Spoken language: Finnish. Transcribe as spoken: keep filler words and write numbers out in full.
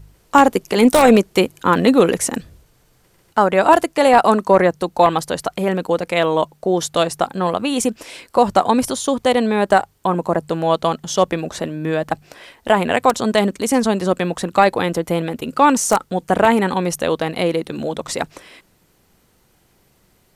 Artikkelin toimitti Anni Gulliksen. Audioartikkelia on korjattu kolmastoista helmikuuta kello kuusitoista nolla viisi. Kohta omistussuhteiden myötä on korjattu muotoon sopimuksen myötä. Rähinä Records on tehnyt lisensointisopimuksen Kaiku Entertainmentin kanssa, mutta Rähinän omistajuuteen ei liity muutoksia.